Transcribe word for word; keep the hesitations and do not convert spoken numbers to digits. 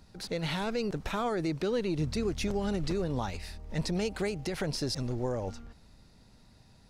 in having the power, the ability to do what you want to do in life and to make great differences in the world.